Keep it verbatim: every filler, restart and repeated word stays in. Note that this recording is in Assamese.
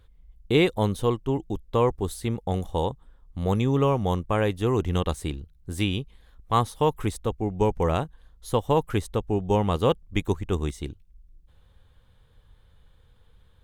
এই অঞ্চলটোৰ উত্তৰ-পশ্চিম অংশ মনিউলৰ মনপা ৰাজ্যৰ অধীনত আছিল, যি পাঁচশ খ্ৰীষ্টপূৰ্বৰ পৰা ছশ খ্ৰীষ্টপূৰ্বৰ মাজত বিকশিত হৈছিল।